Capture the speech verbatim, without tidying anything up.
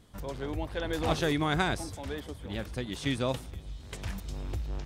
Bon, je vais vous montrer la maison. I'll show you my house. You have to take your shoes off.